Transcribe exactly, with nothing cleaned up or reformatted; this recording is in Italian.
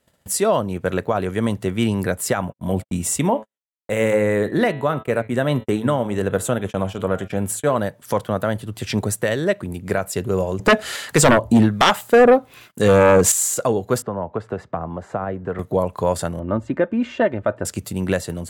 per le quali ovviamente vi ringraziamo moltissimo. Eh, leggo anche rapidamente i nomi delle persone che ci hanno lasciato la recensione, fortunatamente tutti a cinque stelle, quindi grazie due volte, che sono il Buffer, eh, oh questo no, questo è spam, Cider qualcosa, no, non si capisce, che infatti ha scritto in inglese e non